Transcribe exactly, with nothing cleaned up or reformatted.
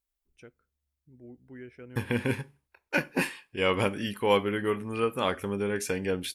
Bu, bu yaşanıyor. Ya ben ilk o haberi gördüğümde zaten aklıma direkt sen gelmiştin.